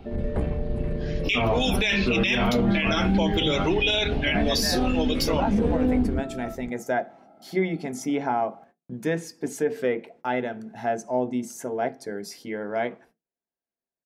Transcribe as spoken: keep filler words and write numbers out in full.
He proved an inept and unpopular ruler and was soon overthrown. That's the important thing to mention, I think, is that here you can see how this specific item has all these selectors here, right?